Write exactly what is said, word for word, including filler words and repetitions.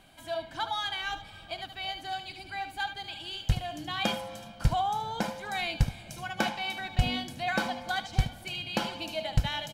So come on out in the fan zone. You can grab something to eat, get a nice cold drink. It's one of my favorite bands. They're on the Clutch Hit C D. You can get that